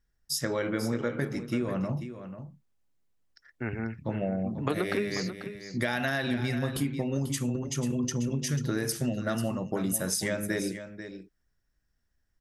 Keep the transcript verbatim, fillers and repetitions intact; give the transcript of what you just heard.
se vuelve muy repetitivo, ¿no? Ujú. Como ¿Vos no crees? eh, gana el mismo equipo mucho, mucho, mucho, mucho, entonces es como una monopolización del,